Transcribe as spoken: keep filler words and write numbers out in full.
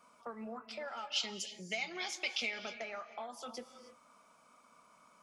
for more care options than respite care, but they are also to